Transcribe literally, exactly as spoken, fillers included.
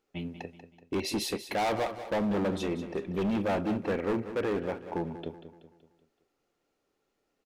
e si seccava quando la gente veniva ad interrompere il racconto.